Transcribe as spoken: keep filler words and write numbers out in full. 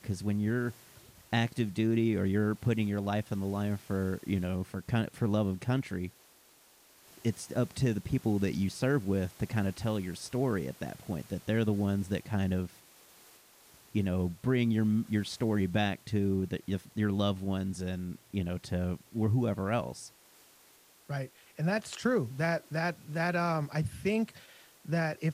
because when you're active duty or you're putting your life on the line for, you know, for for love of country, it's up to the people that you serve with to kind of tell your story at that point, that they're the ones that kind of, you know, bring your your story back to the, your loved ones and, you know, to or whoever else. Right. And that's true. That that that um I think that if